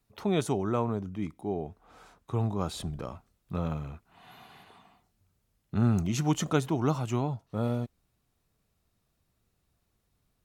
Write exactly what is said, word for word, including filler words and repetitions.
통해서 올라오는 애들도 있고 그런 것 같습니다. 네. 음, 이십오 층까지도 올라가죠. 네.